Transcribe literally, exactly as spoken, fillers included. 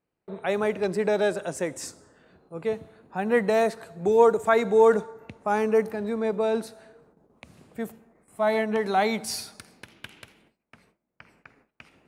I might consider as assets. Okay, one hundred desk, board, five board, five hundred consumables, five hundred lights,